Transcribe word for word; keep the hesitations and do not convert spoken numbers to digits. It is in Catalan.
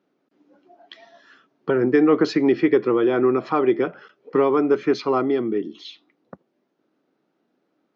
Per entendre el que significa treballar en una fàbrica, proven de fer salami amb ells.